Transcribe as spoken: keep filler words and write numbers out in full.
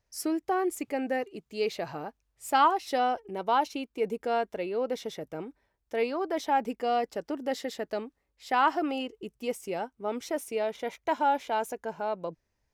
सुल्तान् सिकन्दर् इत्येषः सा.श. नवाशीत्यधिक त्रयोदशशतं त्रयोदशाधिक चतुर्दशशतं शाह् मीर् इत्यस्य वंशस्य षष्ठः शासकः बभूव।